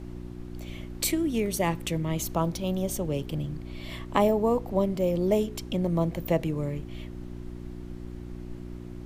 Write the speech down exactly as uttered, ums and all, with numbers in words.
Two years after my spontaneous awakening, I awoke one day late in the month of February